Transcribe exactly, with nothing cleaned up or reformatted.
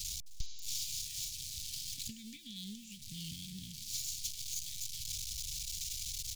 любимая музыка мамы.